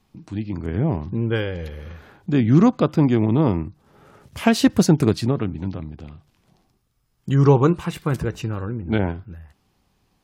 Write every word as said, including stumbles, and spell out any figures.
분위기인 거예요. 네. 근데 유럽 같은 경우는 팔십 퍼센트가 진화를 믿는답니다. 유럽은 팔십 퍼센트가 진화를 믿는다. 네. 네.